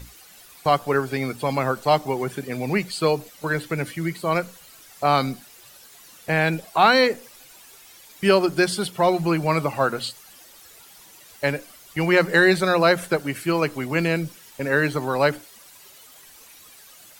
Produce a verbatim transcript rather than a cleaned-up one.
talk about everything that's on my heart, talk about with it in one week. So we're going to spend a few weeks on it. Um, and I feel that this is probably one of the hardest. And you know, we have areas in our life that we feel like we win in, and areas of our life